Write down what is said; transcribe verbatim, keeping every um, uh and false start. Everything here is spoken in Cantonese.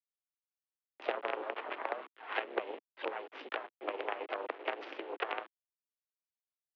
有個女朋友喺老荔枝角美麗道跟笑架。